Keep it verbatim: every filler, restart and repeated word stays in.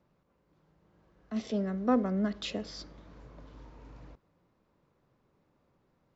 афина баба на час